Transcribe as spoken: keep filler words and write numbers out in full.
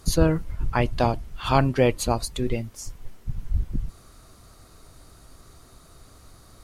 Sir, I taught hundreds of students.